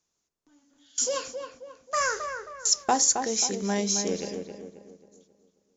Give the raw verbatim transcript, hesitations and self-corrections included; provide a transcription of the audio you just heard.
спасская седьмая серия